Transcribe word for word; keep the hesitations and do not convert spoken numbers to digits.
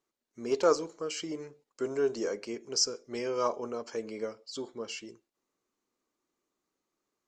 Metasuchmaschinen bündeln die Ergebnisse mehrerer unabhängiger Suchmaschinen.